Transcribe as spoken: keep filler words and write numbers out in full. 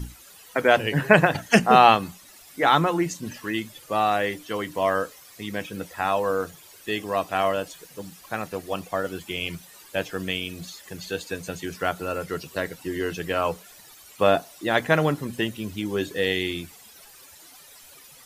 Hi, Beth. um, yeah, I'm at least intrigued by Joey Bart. You mentioned the power, big raw power. That's the, kind of the one part of his game that's remained consistent since he was drafted out of Georgia Tech a few years ago. But yeah, I kind of went from thinking he was a